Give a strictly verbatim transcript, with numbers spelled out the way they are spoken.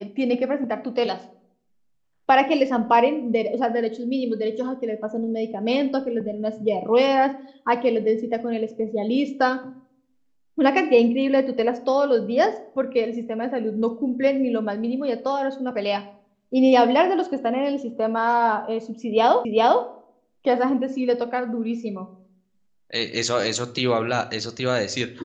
tiene que presentar tutelas para que les amparen, de, o sea, derechos mínimos, derechos a que les pasen un medicamento, a que les den una silla de ruedas, a que les den cita con el especialista. Una cantidad increíble de tutelas todos los días porque el sistema de salud no cumple ni lo más mínimo y a toda hora es una pelea. Y ni de hablar de los que están en el sistema eh, subsidiado, subsidiado, que a esa gente sí le toca durísimo. Eh, eso, eso te iba a hablar, eso te iba a decir.